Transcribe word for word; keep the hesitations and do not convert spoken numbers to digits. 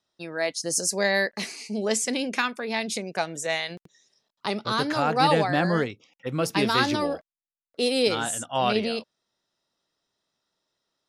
you, Rich. This is where listening comprehension comes in. I'm but on the, the rower. Memory. It must be I'm a visual. The, it is. Not an audio. Maybe,